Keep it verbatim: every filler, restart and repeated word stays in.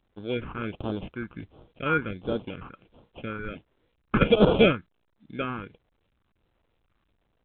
the voice sounds kind of spooky. So I'm going to judge myself. So, uh, God.